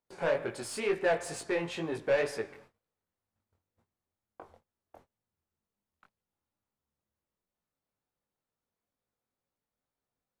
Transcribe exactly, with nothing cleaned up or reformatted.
paper to see if that suspension is basic.